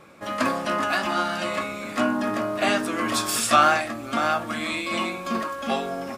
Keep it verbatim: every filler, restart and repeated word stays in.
Am I ever to find my way home?